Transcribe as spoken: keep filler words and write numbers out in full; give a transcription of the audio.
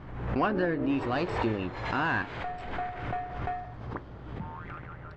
What are these lights doing? Ah.